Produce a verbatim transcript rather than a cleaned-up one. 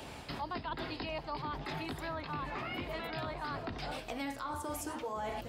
Oh my god, the D J is so hot. He's really hot. He is really hot. And there's also Suboy.